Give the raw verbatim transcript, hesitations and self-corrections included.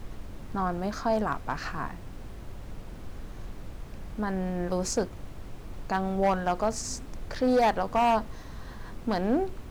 นอนไม่ค่อยหลับอะค่ะมันรู้สึกกังวลแล้วก็เครียดแล้วก็เหมือน